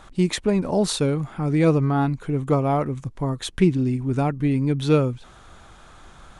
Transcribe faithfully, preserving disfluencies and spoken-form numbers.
He explained also how the other man could have got out of the park speedily without being observed.